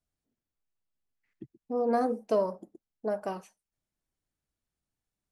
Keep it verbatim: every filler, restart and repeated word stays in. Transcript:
もうなんと、なんか